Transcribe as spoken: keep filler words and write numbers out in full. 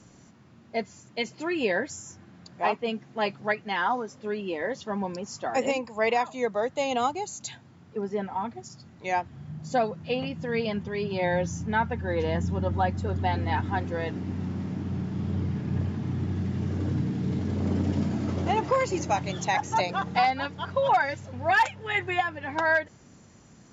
it's it's three years. Yep. I think like right now is three years from when we started. I think right after your birthday in August. It was in August? Yeah. So eighty-three in three years, not the greatest. Would have liked to have been at one hundred. And of course he's fucking texting. And of course, right when we haven't heard